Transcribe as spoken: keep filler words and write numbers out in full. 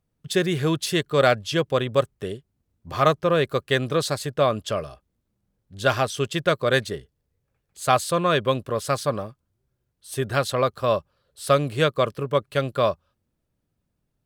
ପୁଡୁଚେରୀ ହେଉଛି ଏକ ରାଜ୍ୟ ପରିବର୍ତ୍ତେ ଭାରତର ଏକ କେନ୍ଦ୍ରଶାସିତ ଅଞ୍ଚଳ, ଯାହା ସୂଚିତ କରେ ଯେ ଶାସନ ଏବଂ ପ୍ରଶାସନ ସିଧାସଳଖ ସଂଘୀୟ କର୍ତ୍ତୃପକ୍ଷଙ୍କ